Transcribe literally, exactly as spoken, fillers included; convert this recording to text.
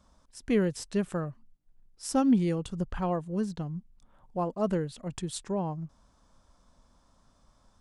Spirits differ. Some yield to the power of wisdom, while others are too strong.